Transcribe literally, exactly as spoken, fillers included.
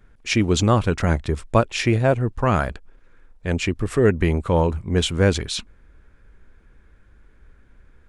She was not attractive, but she had her pride, and she preferred being called Miss Vezzis.